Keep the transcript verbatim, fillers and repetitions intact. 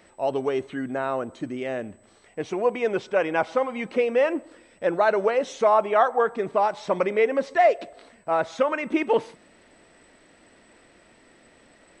all the way through now and to the end. And so we'll be in the study. Now, some of you came in and right away saw the artwork and thought somebody made a mistake. Uh, so many people